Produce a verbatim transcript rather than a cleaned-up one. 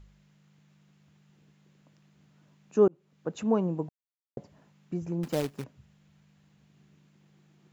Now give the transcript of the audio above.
Джой, почему я не могу играть без лентяйки?